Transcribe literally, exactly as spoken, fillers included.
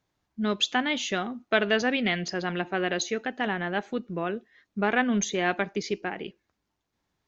No obstant això, per desavinences amb la Federació Catalana de Futbol, va renunciar a participar-hi.